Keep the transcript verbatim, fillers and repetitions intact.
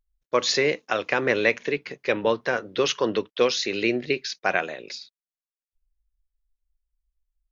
Pot ser el camp elèctric que envolta dos conductors cilíndrics paral·lels.